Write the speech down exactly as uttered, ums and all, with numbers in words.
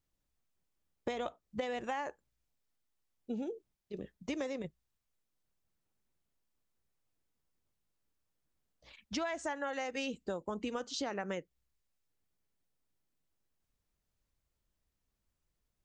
Pero de verdad, ujú, dime, dime, dime. Yo esa no la he visto con Timothée Chalamet.